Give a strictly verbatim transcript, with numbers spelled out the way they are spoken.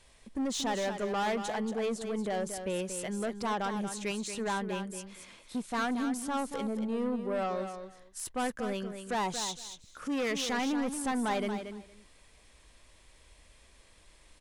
opened the shutter of the large unglazed window space and looked out on his strange surroundings, he found himself in a new world, sparkling, fresh, clear, shining with sunlight and